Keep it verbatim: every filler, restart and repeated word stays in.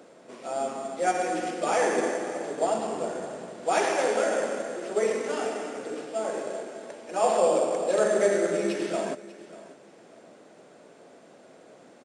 Um, you have to inspire them to want to learn. Why should I learn? It's a waste of time. You have to inspire them. And also, never forget to repeat yourself.